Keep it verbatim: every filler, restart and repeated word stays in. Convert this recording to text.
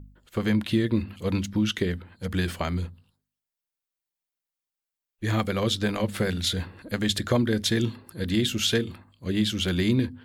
for hvem kirken og dens budskab er blevet fremmed. Vi har vel også den opfattelse, at hvis det kom dertil, at Jesus selv og Jesus alene